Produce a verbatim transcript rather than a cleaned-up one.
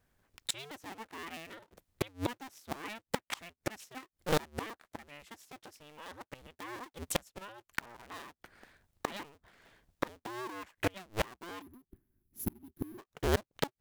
चीनसर्वकारेण तिब्बतस्वायत्तक्षेत्रस्य लद्दाख् प्रदेशस्य च सीमाः पिहिताः इत्यस्मात् कारणात् अयम् अन्ताराष्ट्रियव्यापारः सर्वथा